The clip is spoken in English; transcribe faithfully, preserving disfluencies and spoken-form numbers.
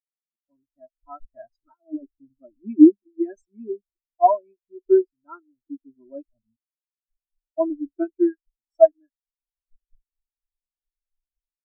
Formcast podcast. And I would like to invite you, yes, you, all innkeepers and non-innkeepers alike, on a fun of adventure, excitement,